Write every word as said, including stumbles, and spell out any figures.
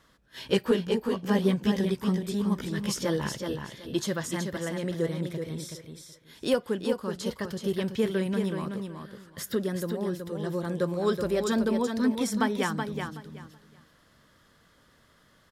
E quel buco va riempito di continuo prima che si allarghi, diceva sempre la mia migliore amica Chris. Io quel buco ho cercato di riempirlo in ogni modo, studiando molto, lavorando molto, viaggiando molto, anche sbagliando.